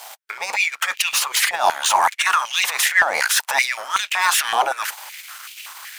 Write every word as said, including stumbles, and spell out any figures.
Maybe you picked up some skills or get a life experience that you want to pass on in the